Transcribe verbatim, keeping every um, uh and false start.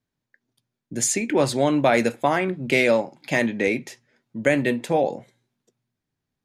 The seat was won by the Fine Gael candidate Brendan Toal.